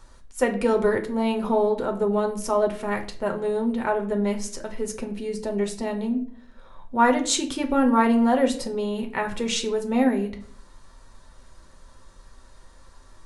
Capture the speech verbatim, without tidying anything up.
said Gilbert, laying hold of the one solid fact that loomed out of the mist of his confused understanding. Why did she keep on writing letters to me after she was married?